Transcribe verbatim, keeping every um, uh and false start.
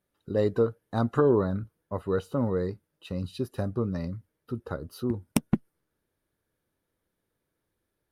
Later, Emperor Ren of Western Wei changed his temple name to Taizu.